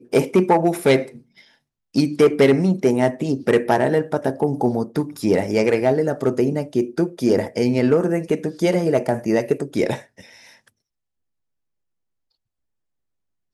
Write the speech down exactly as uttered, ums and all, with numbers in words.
Es tipo buffet y te permiten a ti preparar el patacón como tú quieras y agregarle la proteína que tú quieras, en el orden que tú quieras y la cantidad que tú quieras.